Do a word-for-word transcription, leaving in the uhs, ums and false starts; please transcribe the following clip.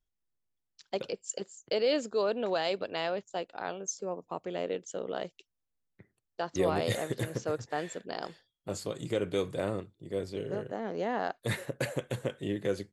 Like it's it's it is good in a way, but now it's like Ireland is too overpopulated, so like that's Yeah, why we, everything is so expensive now. that's what you got to build down. You guys Built are, down, yeah. you guys are